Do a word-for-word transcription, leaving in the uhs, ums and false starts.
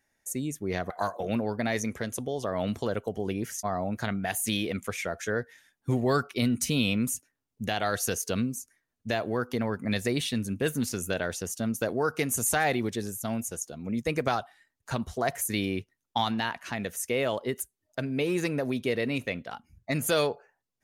We have our own organizing principles, our own political beliefs, our own kind of messy infrastructure, who work in teams that are systems, that work in organizations and businesses that are systems, that work in society, which is its own system. When you think about complexity on that kind of scale, it's amazing that we get anything done. And so